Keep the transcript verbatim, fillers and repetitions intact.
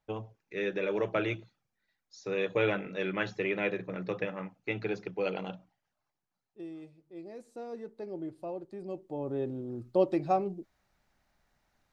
eh, de la Europa League se juegan el Manchester United con el Tottenham. ¿Quién crees que pueda ganar? Eh, en esa yo tengo mi favoritismo por el Tottenham.